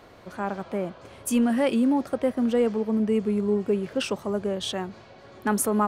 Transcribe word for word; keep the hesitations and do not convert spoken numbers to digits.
Харгате. Тимеhe имо утхате хымжая булгонунды быйлулга ихы шохалагаша. Намсалма